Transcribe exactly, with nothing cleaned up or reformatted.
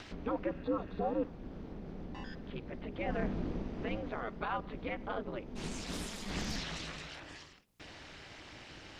Don't get too excited. Keep it together. Things are about to get ugly.